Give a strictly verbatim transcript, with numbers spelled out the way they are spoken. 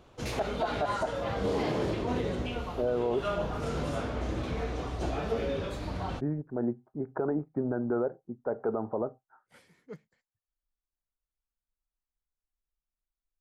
Evet. Büyük ihtimal ilk, ilk kanı ilk günden döver. İlk dakikadan falan.